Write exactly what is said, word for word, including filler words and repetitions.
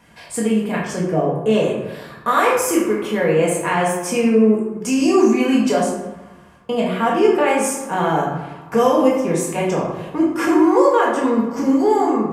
so that you can actually go in. I'm super curious as to, do you really just, and how do you guys uh, go with your schedule? 근무가 좀 궁금.